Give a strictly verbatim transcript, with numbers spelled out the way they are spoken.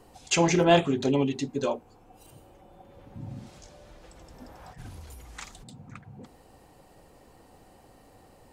Facciamoci le Mercury, togliamo di tipi dopo.